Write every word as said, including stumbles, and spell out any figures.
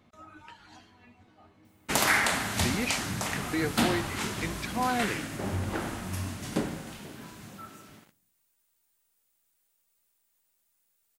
The issue can be avoided entirely.